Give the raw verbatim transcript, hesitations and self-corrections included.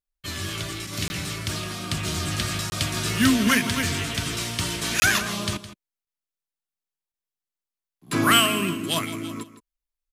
You win. Round one.